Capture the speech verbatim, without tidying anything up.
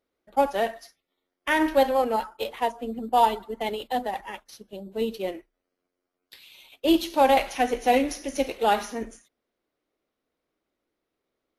the product, and whether or not it has been combined with any other active ingredient. Each product has its own specific license